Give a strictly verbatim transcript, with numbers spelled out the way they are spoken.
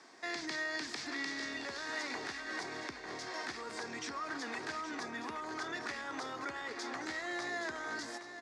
Глазами черными, тонными волнами прямо в рай.